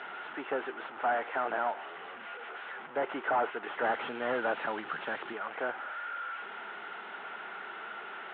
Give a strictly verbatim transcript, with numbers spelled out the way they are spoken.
because it was via count out. Becky caused the distraction there. That's how we protect Bianca.